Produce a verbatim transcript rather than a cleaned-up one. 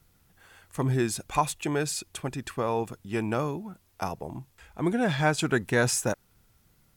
From his posthumous twenty twelve You Know album, I'm going to hazard a guess that